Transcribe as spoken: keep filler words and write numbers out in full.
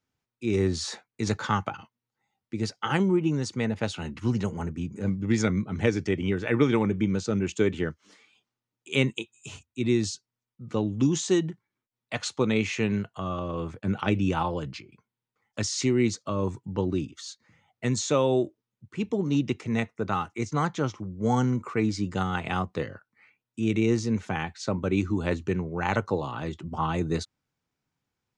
is is a cop-out. Because I'm reading this manifesto, and I really don't want to be, um, the reason I'm, I'm hesitating here is I really don't want to be misunderstood here. And it, it is the lucid explanation of an ideology, a series of beliefs. And so people need to connect the dots. It's not just one crazy guy out there. It is, in fact, somebody who has been radicalized by this